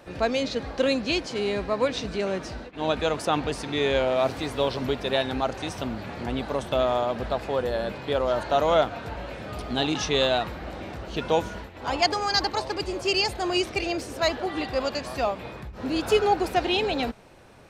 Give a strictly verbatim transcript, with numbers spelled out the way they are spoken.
Поменьше трындеть и побольше делать. Ну, во-первых, сам по себе артист должен быть реальным артистом, а не просто бутафория. Это первое. Второе – наличие хитов. Я думаю, надо просто быть интересным и искренним со своей публикой, вот и все. Да идти в ногу со временем.